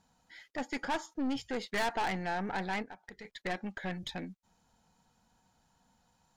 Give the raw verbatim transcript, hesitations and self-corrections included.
dass die Kosten nicht durch Werbeeinnahmen allein abgedeckt werden könnten.